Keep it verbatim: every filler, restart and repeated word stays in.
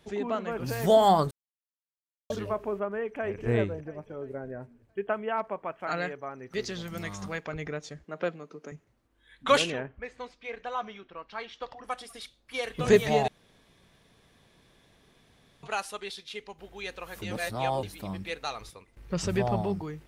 Wyjebanego. Wąt! Kurwa pozamykaj, tyle będzie waszego grania. Ty tam ja papaczanie ale jebany. Wiecie, że wy Next Wipe'a nie gracie. Na pewno tutaj. Gościu, no my stąd spierdalamy jutro. Czaisz to kurwa, czy jesteś pierdolnięty? Wypier... Dobra, sobie jeszcze dzisiaj pobuguję trochę, nie wiem, i wypierdalam stąd. To sobie Wąt. Pobuguj.